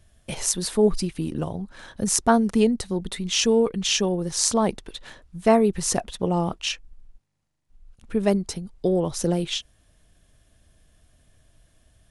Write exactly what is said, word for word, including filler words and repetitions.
This was forty feet long, and spanned the interval between shore and shore with a slight but very perceptible arch, preventing all oscillation.